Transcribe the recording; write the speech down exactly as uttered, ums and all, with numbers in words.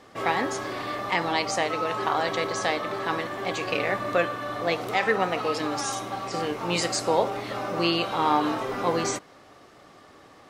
friends. And when I decided to go to college, I decided to become an educator. But like everyone that goes into music school, we um, always